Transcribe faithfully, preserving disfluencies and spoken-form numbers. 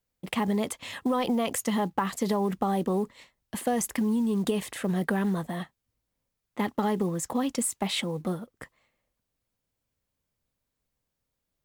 cabinet right next to her battered old Bible, a First Communion gift from her grandmother. That Bible was quite a special book.